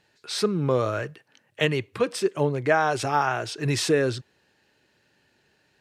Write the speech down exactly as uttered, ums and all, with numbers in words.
some mud, and he puts it on the guy's eyes, and he says,